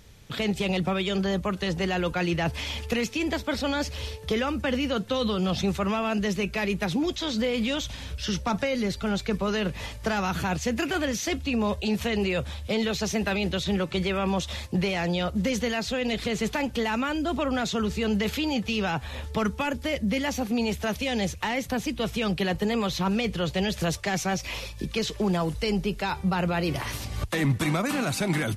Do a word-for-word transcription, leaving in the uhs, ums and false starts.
urgencia en el pabellón de deportes de la localidad. trescientas personas que lo han perdido todo, nos informaban desde Cáritas, muchos de ellos sus papeles con los que poder trabajar. Se trata del séptimo incendio en los asentamientos en lo que llevamos de año. Desde las O N G se están clamando por una solución definitiva por parte de las administraciones a esta situación que la tenemos a metros de nuestras casas y que es una auténtica barbaridad. En primavera la sangre al